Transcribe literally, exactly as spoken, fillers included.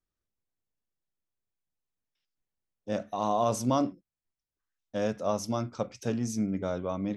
E, A- Azman, evet, Azman kapitalizmdi galiba.